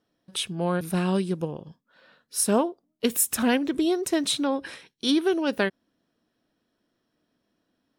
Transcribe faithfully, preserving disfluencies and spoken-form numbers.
much more valuable. So it's time to be intentional, even with our